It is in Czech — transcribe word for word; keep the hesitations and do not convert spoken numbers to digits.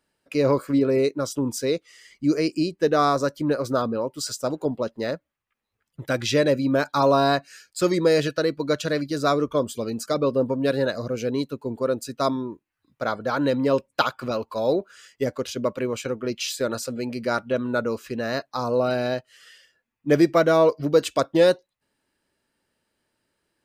k jeho chvíli na slunci. U A E teda zatím neoznámilo tu sestavu kompletně, takže nevíme, ale co víme je, že tady Pogačar je vítěz závodu kolem Slovinska, byl ten poměrně neohrožený, tu konkurenci tam pravda neměl tak velkou, jako třeba Primož Roglič s Jonasem Vingegaardem na Dauphiné, ale nevypadal vůbec špatně.